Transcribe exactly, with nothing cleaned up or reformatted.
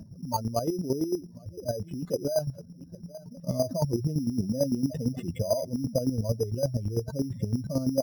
民委會誒主席咧，啊方浩天議員咧已經請辭咗，咁所以我哋咧係要推選翻一